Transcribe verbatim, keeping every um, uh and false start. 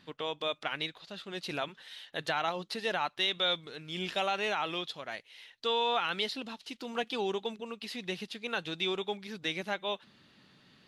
ছোট বা প্রাণীর কথা শুনেছিলাম যারা হচ্ছে যে রাতে বা নীল কালারের আলো ছড়ায়। তো আমি আসলে ভাবছি তোমরা কি ওরকম কোনো কিছু দেখেছো কিনা, যদি ওরকম কিছু দেখে থাকো